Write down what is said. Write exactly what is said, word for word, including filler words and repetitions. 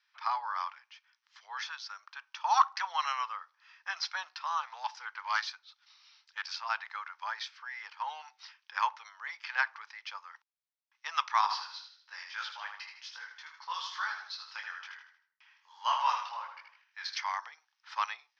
Power outage forces them to talk to one another and spend time off their devices. They decide to go device-free at home to help them reconnect with each other. In the process, they just might teach their two close friends a thing or two. Love Unplugged is charming, funny,